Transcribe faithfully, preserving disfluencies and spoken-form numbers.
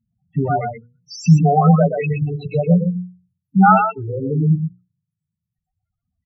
Do I see more by bringing them together? Not really.